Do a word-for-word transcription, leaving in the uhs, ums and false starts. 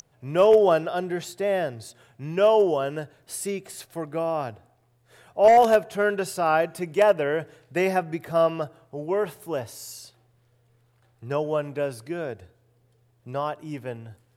No one understands. No one seeks for God. All have turned aside. Together they have become worthless. No one does good, not even